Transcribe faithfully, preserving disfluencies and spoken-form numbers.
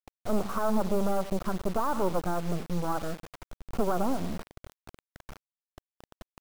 And how had the American come to dabble the government in water? To what end?